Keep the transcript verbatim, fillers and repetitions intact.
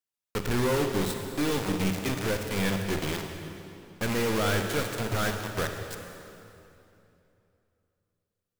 The pirogue was filled with these interesting amphibians, and they arrived just in time for breakfast.